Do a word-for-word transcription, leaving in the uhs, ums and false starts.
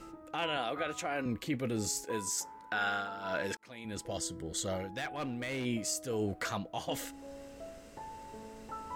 I don't know. I've got to try and keep it as as uh, as clean as possible. So that one may still come off.